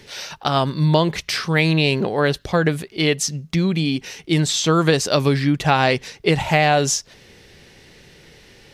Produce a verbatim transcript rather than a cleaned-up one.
um, monk training or as part of its duty in service of Ojutai, it has